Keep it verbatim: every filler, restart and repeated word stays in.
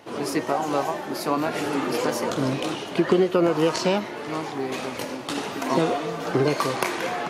Je sais pas, on va voir. Sur un match, il peut se passer. Ouais. Tu connais ton adversaire? Non, je l'ai pas. D'accord.